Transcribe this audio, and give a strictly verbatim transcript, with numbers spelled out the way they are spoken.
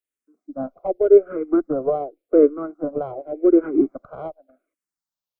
นะเขาบ่ได้ให้เบิดแบบว่าเป้น้อยแข็งหลายเขาบ่ได้ให้เอกภาพนะ